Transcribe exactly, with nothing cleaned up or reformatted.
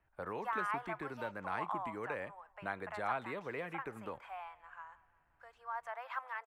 ரோட்ல சுத்திட்டு இருந்த அந்த நாய்க்குட்டியோட நாங்க ஜாலியா விளையாடிட்டு இருந்தோம்.